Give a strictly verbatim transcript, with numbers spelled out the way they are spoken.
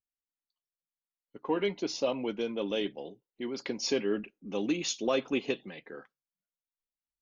According to some within the label, he was considered the least likely hitmaker.